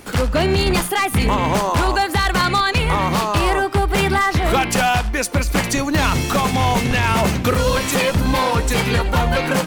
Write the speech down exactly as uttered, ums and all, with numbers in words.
Кругом меня сразит, ага. Кругом взорвало мир, ага. И руку предложил, хотя без перспектив нет. Come on now. Крутит, мутит, любовь вокруг